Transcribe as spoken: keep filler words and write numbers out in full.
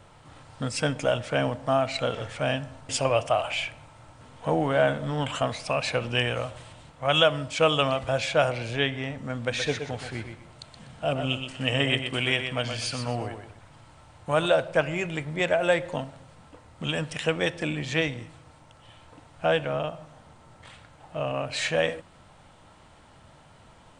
من سنة ألفين واثنعش ل ألفين وسبعطعش، هو يعني نقول خمسة عشر دايرة. وهلا ان شاء الله بهالشهر الجاي بنبشركم فيه قبل نهاية ولاية مجلس النواب. وهلا التغيير الكبير عليكم بالانتخابات اللي جاية، هيدا آه شيء